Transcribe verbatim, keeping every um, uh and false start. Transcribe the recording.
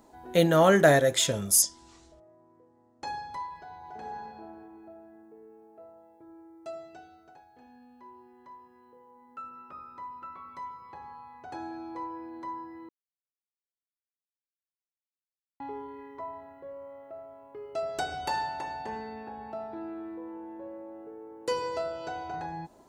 in all directions.